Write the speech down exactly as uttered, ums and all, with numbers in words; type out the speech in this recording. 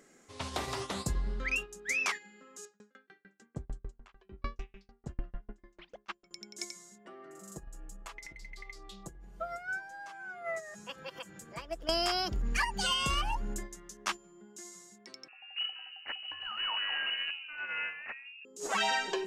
Play with me. Okay.